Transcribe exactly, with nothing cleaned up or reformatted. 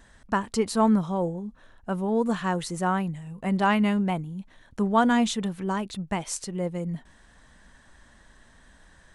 But it's on the whole, of all the houses I know, and I know many, the one I should have liked best to live in.